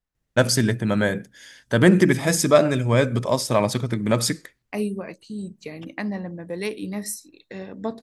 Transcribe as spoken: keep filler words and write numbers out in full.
نفس الاهتمامات. طب انت بتحس بقى ان الهوايات بتأثر على ثقتك بنفسك؟ ايوه اكيد، يعني انا لما بلاقي نفسي آه،